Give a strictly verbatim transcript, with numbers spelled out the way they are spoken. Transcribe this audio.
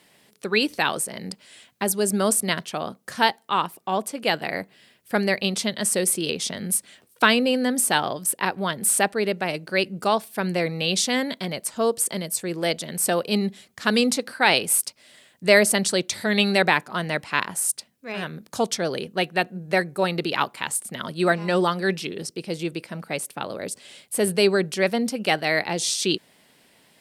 three thousand, as was most natural, cut off altogether from their ancient associations, finding themselves at once separated by a great gulf from their nation and its hopes and its religion. So in coming to Christ, they're essentially turning their back on their past. Right. Um, culturally, like that they're going to be outcasts now. You are yeah. no longer Jews because you've become Christ followers. It says they were driven together as sheep.